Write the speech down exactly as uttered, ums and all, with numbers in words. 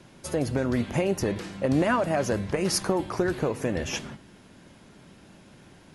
This thing's been repainted, and now it has a base coat, clear coat finish.